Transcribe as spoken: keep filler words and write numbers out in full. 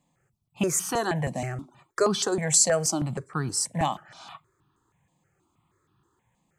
He said unto them, Go show yourselves unto the priests. Now,